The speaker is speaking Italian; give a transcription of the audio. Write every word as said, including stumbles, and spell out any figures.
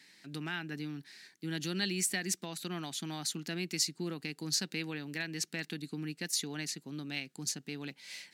domanda di, un, di una giornalista ha risposto no no sono assolutamente sicuro che è consapevole, è un grande esperto di comunicazione, secondo me è consapevole